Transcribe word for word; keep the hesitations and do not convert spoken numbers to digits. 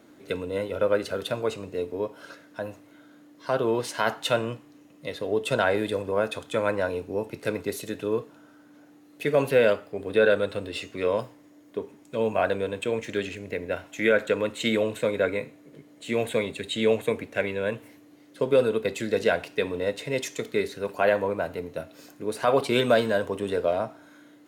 때문에 여러 가지 자료 참고하시면 되고, 한 하루 사천에서 오천 아이유 정도가 적정한 양이고, 비타민 디 쓰리도 피 검사해갖고 모자라면 더 드시고요. 또 너무 많으면 조금 줄여주시면 됩니다. 주의할 점은 지용성이라게 지용성이죠. 지용성 비타민은 소변으로 배출되지 않기 때문에 체내에 축적되어 있어서 과량 먹으면 안 됩니다. 그리고 사고 제일 많이 나는 보조제가